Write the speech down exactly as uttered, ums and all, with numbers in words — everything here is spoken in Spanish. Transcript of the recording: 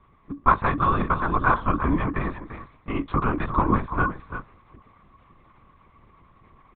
Pasa de todo y pasan cosas sorprendentes y choclantes como esta.